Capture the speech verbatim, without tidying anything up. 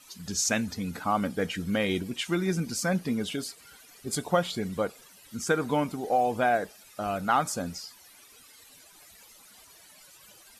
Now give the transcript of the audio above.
dissenting comment that you've made, which really isn't dissenting. It's just, it's a question. But instead of going through all that uh, nonsense,